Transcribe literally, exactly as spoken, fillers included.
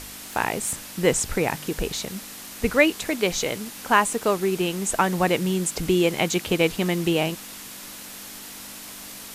this preoccupation. The great tradition, classical readings on what it means to be an educated human being,